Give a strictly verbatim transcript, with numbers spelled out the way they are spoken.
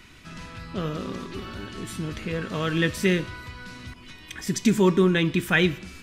uh, it's not here, or let's say sixty-four to ninety-five,